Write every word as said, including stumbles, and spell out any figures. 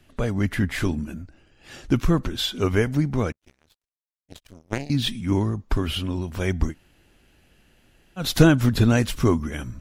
by Richard Schulman. The purpose of every broadcast is to raise your personal vibration. Now it's time for tonight's program.